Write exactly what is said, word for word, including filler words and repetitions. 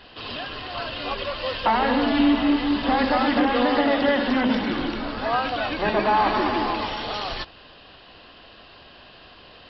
आज